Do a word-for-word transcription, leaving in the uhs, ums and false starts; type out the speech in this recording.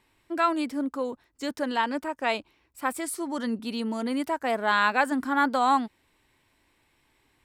गावनि धोनखौ जोथोन लानो थाखाय सासे सुबुरुनगिरि मोनैनि थाखाय रागा जोंखाना दं।